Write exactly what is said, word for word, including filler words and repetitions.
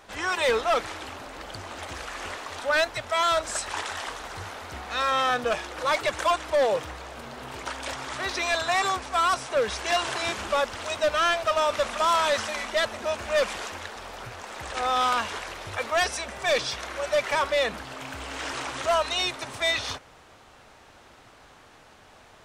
Beauty, look! twenty pounds and like a football. Fishing a little faster, still deep, but with an angle on the fly so you get a good drift. Uh, aggressive fish when they come in. So need to fish